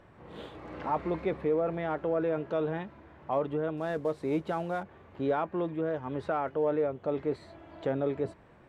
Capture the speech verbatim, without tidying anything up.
आप लोग के फेवर में ऑटो वाले अंकल हैं, और जो है मैं बस यही चाहूँगा कि आप लोग जो है हमेशा ऑटो वाले अंकल के चैनल के